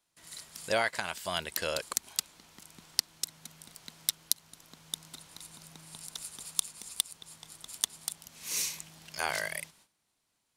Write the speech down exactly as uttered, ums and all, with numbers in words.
They are kind of fun to cook. Alright.